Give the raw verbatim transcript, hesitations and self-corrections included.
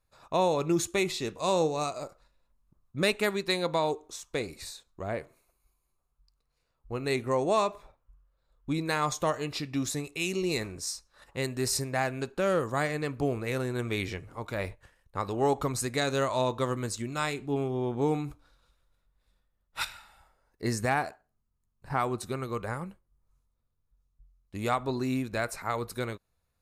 Oh, a new spaceship. Oh, uh, make everything about space, right? When they grow up, we now start introducing aliens and this and that and the third, right? And then boom, the alien invasion. Okay, now the world comes together, all governments unite, boom, boom, boom, boom. Is that how it's gonna go down? Do y'all believe that's how it's gonna